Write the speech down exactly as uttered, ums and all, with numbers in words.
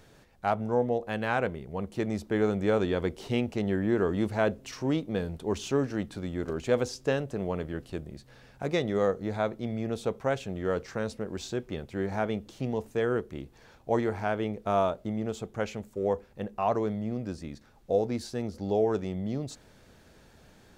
Abnormal anatomy, one kidney is bigger than the other, you have a kink in your uterus, you've had treatment or surgery to the uterus, you have a stent in one of your kidneys. Again, you, are, you have immunosuppression, you're a transplant recipient, you're having chemotherapy, or you're having uh, immunosuppression for an autoimmune disease. All these things lower the immune system.